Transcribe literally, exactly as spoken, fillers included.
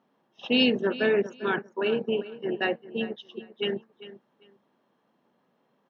She is a very smart lady, and I think she can